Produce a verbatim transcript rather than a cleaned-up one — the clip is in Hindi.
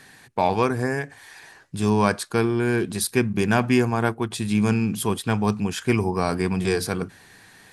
पावर है जो आजकल, जिसके बिना भी हमारा कुछ जीवन सोचना बहुत मुश्किल होगा आगे, मुझे ऐसा लगता